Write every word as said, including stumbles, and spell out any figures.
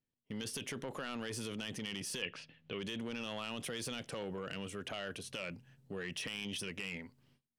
He missed the Triple Crown races of nineteen eighty-six, though he did win an allowance race in October and was retired to stud, where he changed the game.